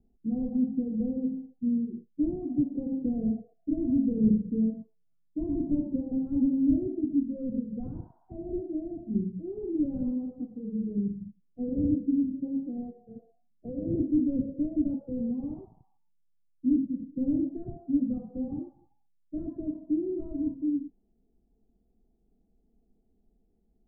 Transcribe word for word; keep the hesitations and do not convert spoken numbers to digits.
nós enxergamos que toda qualquer providência, todo qualquer alimento que Deus nos dá, é Ele mesmo. Ele é a nossa providência. É Ele que nos completa. É Ele que descendo até nós, nos sustenta, nos apoia, para que assim nós nos